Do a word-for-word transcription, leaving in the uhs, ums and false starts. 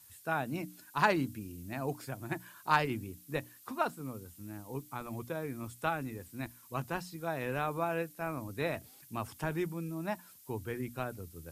スターにアイビーね、奥様ね、アイビーでくがつのですね お, あのお便りのスターにですね、私が選ばれたので、まあ、ふたりぶんのねこうベリーカードとです